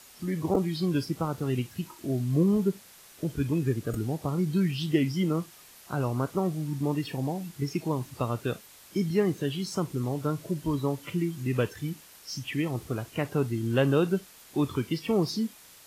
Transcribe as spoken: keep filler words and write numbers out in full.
plus grande usine de séparateurs électriques au monde. On peut donc véritablement parler de giga-usine. Hein. Alors maintenant, vous vous demandez sûrement, mais c'est quoi un séparateur? Eh bien, il s'agit simplement d'un composant clé des batteries, situé entre la cathode et l'anode. Autre question aussi,